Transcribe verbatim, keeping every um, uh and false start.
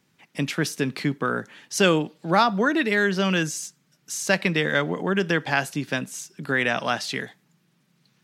and Tristan Cooper. So, Rob, where did Arizona's secondary, where did their pass defense grade out last year?